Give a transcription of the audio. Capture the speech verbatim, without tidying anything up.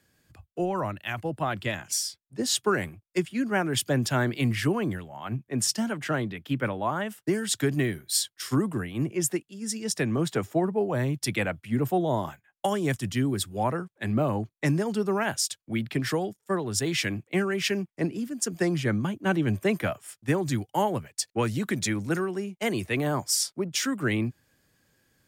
or on Apple Podcasts. This spring, if you'd rather spend time enjoying your lawn instead of trying to keep it alive, there's good news. TruGreen is the easiest and most affordable way to get a beautiful lawn. All you have to do is water and mow, and they'll do the rest. Weed control, fertilization, aeration, and even some things you might not even think of. They'll do all of it, while you can do literally anything else. With TruGreen,